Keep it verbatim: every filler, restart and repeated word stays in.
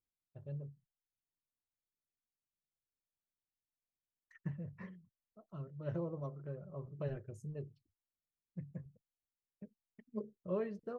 Efendim, Avrupa, oğlum Avrupa, Avrupa yakası nedir? O işte